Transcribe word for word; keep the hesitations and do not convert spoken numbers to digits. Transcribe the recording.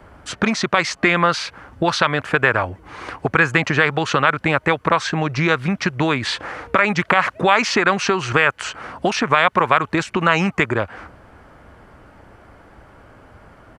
Os principais temas, o orçamento federal. O presidente Jair Bolsonaro tem até o próximo dia vinte e dois para indicar quais serão seus vetos ou se vai aprovar o texto na íntegra.